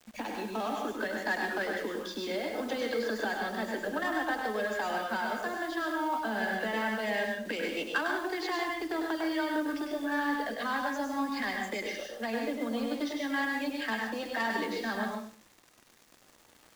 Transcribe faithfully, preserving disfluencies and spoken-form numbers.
سگی ها فرودگاه سگی های ترکیه، اونجا یه دو سه ساعت منتظر بمونم و بعد دوباره سوار پروازم بشم و برم به برلین. اما به شرایطی داخل ایران به وجود اومد، پرواز ما کنسل شد و این به گونه‌ای بودش که من یک هفته قبلش تماس